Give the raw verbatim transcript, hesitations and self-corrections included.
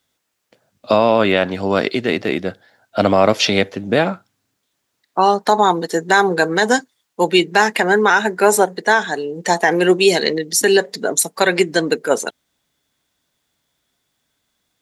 آه، يعني هو إيه ده، إيه ده، إيه ده؟ أنا ما أعرفش هي بتتباع؟ آه طبعًا بتتباع مجمدة، وبيتباع كمان معاها الجزر بتاعها اللي أنت هتعمله بيها، لإن البسلة بتبقى مسكّرة جدًا بالجزر.